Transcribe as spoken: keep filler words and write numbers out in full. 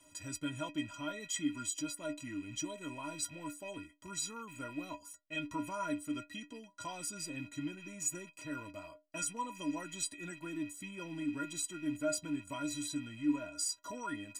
has been helping high achievers just like you enjoy their lives more fully, preserve their wealth, and provide for the people, causes, and communities they care about. As one of the largest integrated fee-only registered investment advisors in the U S, Corient